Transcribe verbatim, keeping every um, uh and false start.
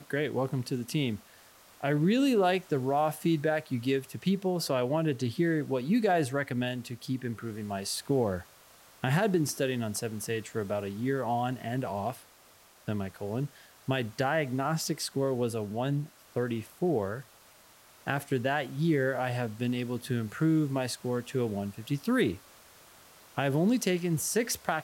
great. Welcome to the team. I really like the raw feedback you give to people, so I wanted to hear what you guys recommend to keep improving my score. I had been studying on Seven Sage for about a year on and off, semicolon. My diagnostic score was a one thirty-four. After that year, I have been able to improve my score to a one fifty-three. I have only taken six practice